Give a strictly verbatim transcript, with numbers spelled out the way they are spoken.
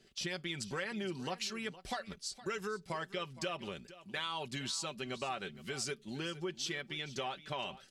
Champions brand new luxury apartments, River Park of Dublin. Now do something about it. Visit live with champion dot com.